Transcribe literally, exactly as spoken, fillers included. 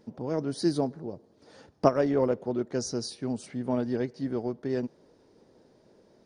temporaire de ces emplois. Par ailleurs, la Cour de cassation, suivant la directive européenne